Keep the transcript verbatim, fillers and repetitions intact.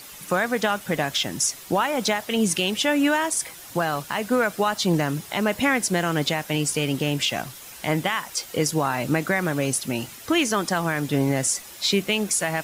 Forever Dog Productions. Why a Japanese game show, you ask? Well, I grew up watching them, and my parents met on a Japanese dating game show. And that is why my grandma raised me. Please don't tell her I'm doing this. She thinks I have